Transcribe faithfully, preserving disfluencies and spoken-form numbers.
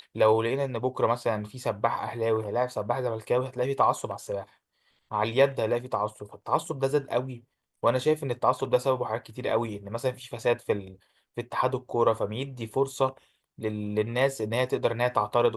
لو لقينا ان بكره مثلا في سباح اهلاوي هيلاعب سباح زملكاوي، هتلاقي في تعصب على السباحه. على اليد هيلاقي في تعصب، فالتعصب ده زاد قوي. وانا شايف ان التعصب ده سببه حاجات كتير قوي، ان مثلا في فساد في ال... في اتحاد الكوره، فبيدي فرصه لل... للناس ان هي تقدر ان هي تعترض